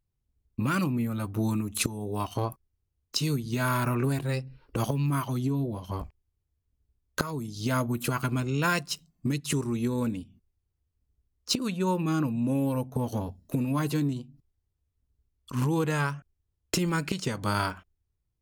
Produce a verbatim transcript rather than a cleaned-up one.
Man omiyo labwon ocur woko ci oyaro lwette dok omako yo woko ka oyabo cwake malac me cuto yo-ni. Ci yo man omoro koko kun waco ni: "Rwoda, tima kica bar."